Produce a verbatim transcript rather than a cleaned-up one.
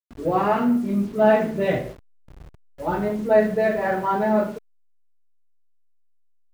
one implies that one implies that এর মানে হচ্ছে